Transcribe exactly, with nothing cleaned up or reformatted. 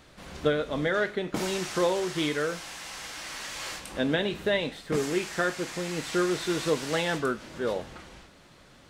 the American Clean Pro heater, and many thanks to Elite Carpet Cleaning Services of Lambertville.